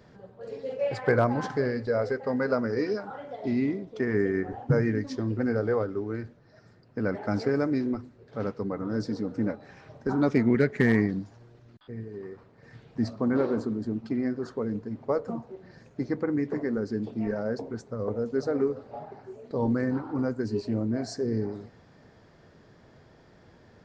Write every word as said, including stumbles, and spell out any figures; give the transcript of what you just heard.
Esperamos que ya se tome la medida y que la Dirección General evalúe el alcance de la misma para tomar una decisión final. Es una figura que eh, dispone la resolución quinientos cuarenta y cuatro y que permite que las entidades prestadoras de salud tomen unas decisiones eh,